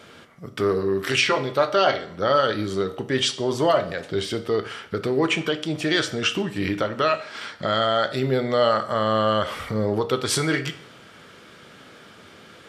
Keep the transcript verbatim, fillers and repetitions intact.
Это крещеный татарин, да, из купеческого звания. То есть это, это очень такие интересные штуки. И тогда э, именно э, вот эта синергия